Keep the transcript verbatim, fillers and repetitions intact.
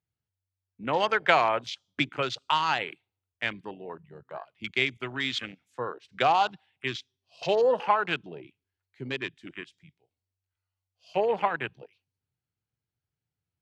No other gods, because I am the Lord your God. He gave the reason first. God is wholeheartedly committed to his people. Wholeheartedly.